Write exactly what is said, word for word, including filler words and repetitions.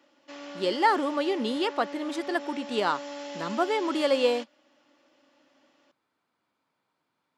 எல்லா ரூமையும் நீயே பத்து நிமிஷத்துல கூட்டிட்டியா? நம்பவே முடியலையே.